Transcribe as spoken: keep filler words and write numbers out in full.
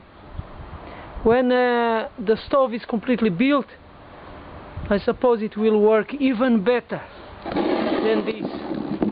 When uh, the stove is completely built, I suppose it will work even better than this.